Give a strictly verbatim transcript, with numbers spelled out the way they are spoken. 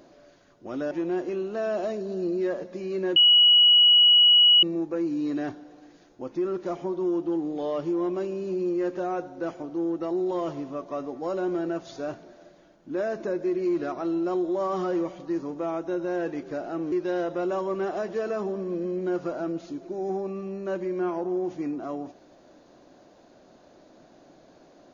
ولا يرجون إلا أن يأتين مبينة وتلك حدود الله ومن يتعد حدود الله فقد ظلم نفسه لا تدري لعل الله يحدث بعد ذلك أمرا إذا بلغن أجلهن فأمسكوهن بمعروف أو